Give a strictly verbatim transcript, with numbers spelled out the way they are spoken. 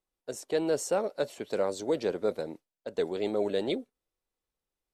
Azekka n ass-a ad ssutreɣ zzwaǧ ar baba-m, ad d-awiɣ imawlan-iw?